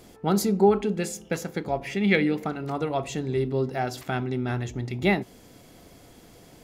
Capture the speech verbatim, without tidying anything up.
Once you go to this specific option here, you'll find another option labeled as family management again.